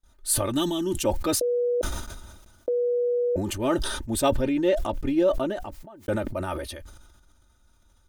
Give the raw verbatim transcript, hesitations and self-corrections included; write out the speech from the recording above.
સરનામાનું ચોક્કસ ગૂંચવણ મુસાફરીને અપ્રિય અને અપમાનજનક બનાવે છે.